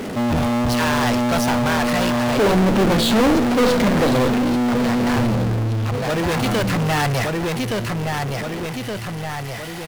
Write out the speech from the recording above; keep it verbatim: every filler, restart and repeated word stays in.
ใช่ก็สามารถให้La motivación es cambiadora. ทำงานได้บริเวณที่เธอทำงานเนี่ยบริเวณที่เธอทำงานเนี่ยบริเวณที่เธอทำงานเนี่ย